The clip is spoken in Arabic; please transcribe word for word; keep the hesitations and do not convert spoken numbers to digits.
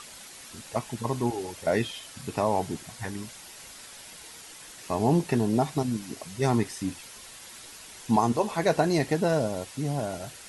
التاكو برضه العيش بتاعه بيبقى حلو، فممكن ان احنا نقضيها مكسيكي. ما عندهم حاجة تانية كده فيها